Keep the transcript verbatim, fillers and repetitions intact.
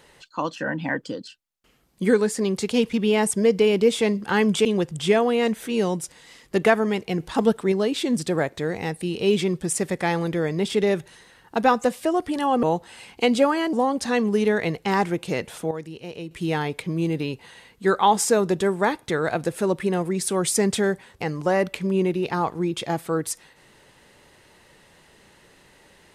culture and heritage. You're listening to K P B S Midday Edition. I'm Jane with Joanne Fields, the Government and Public Relations Director at the Asian Pacific Islander Initiative, about the Filipino American, and Joanne, longtime leader and advocate for the A A P I community. You're also the director of the Filipino Resource Center and led community outreach efforts.